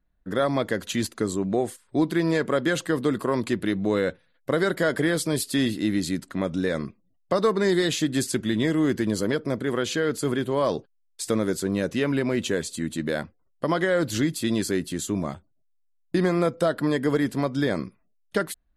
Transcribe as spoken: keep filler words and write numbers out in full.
Программа как чистка зубов, утренняя пробежка вдоль кромки прибоя, проверка окрестностей и визит к Мадлен. Подобные вещи дисциплинируют и незаметно превращаются в ритуал, становятся неотъемлемой частью тебя, помогают жить и не сойти с ума. Именно так мне говорит Мадлен. Как